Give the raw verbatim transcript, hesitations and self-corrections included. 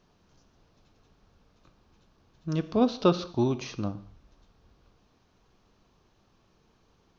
мне просто скучно